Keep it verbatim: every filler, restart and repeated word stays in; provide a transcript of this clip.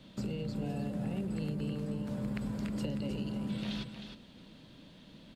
This is what I'm eating today.